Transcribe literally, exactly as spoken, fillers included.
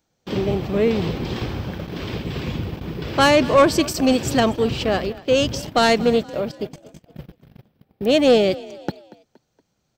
Inventory. five or six minutes lang po siya. It takes five minutes or six minutes.